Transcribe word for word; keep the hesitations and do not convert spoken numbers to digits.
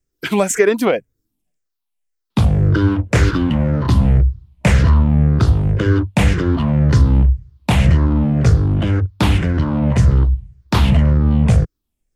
Let's get into it.